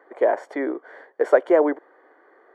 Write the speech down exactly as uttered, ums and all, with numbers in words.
the cast too. It's like, yeah, we